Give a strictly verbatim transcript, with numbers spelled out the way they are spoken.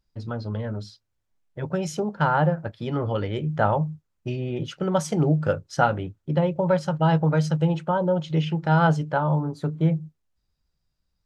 mais ou menos, eu conheci um cara aqui num rolê e tal, e, tipo, numa sinuca, sabe? E daí conversa vai, conversa vem, tipo, ah, não, te deixo em casa e tal, não sei o quê.